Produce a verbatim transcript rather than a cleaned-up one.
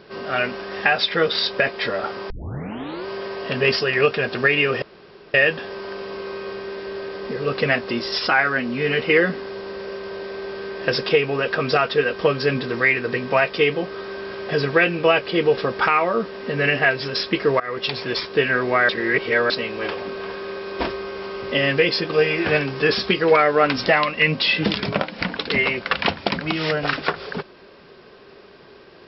on an Astro Spectra. And basically you're looking at the radio head. You're looking at the siren unit here. Has a cable that comes out to it that plugs into the radio, the big black cable. Has a red and black cable for power, and then it has the speaker wire, which is this thinner wire here, saying wiggle. And basically, then this speaker wire runs down into a Whelen